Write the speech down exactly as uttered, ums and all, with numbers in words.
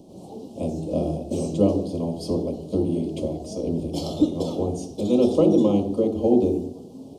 and uh, you know, drums and all sort of like thirty-eight tracks, so everything happening all at once. And then a friend of mine, Greg Holden,